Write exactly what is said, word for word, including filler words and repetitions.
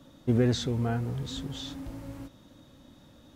universo humano, Jesús.